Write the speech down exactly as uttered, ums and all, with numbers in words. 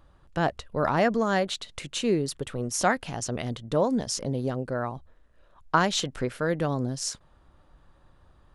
But were I obliged to choose between sarcasm and dullness in a young girl, I should prefer dullness.